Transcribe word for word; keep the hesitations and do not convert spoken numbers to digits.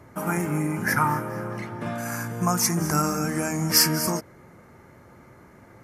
会遇上冒险的人是否